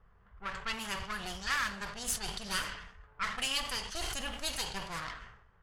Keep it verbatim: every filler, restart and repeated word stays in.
Work பண்ணி வைப்போம் இல்லைங்களா, அந்த பீஸ் வைக்கல, அப்படியே தைச்சி திருப்பி தைக்க போகிறேன்.